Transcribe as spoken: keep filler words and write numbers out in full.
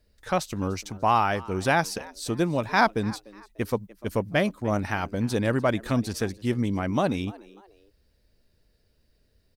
customers to buy those assets. So then what happens if a if a bank run happens and everybody comes and says, give me my money,